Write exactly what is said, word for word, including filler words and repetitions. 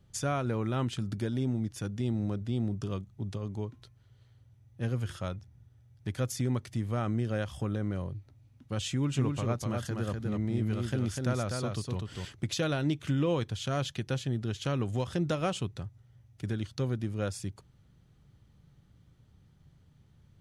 צא לעולם של דגלים ומצעדים ומדים ודרג, ודרגות. ערב אחד, לקראת סיום הכתיבה, אמיר היה חולה מאוד. והשיעול שלו פרץ מהחדר הפנימי, ורחל ניסתה לעשות אותו. ביקשה להעניק לו את השעה השקטה שנדרשה לו, והוא אכן דרש אותה, כדי לכתוב את דברי הסיכום.